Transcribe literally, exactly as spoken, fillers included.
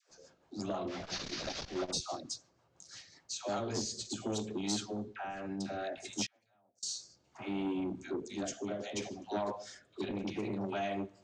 run the website. So I hope this tutorial has been useful, and uh, if you check out the, the actual webpage on the blog, we're going to be giving away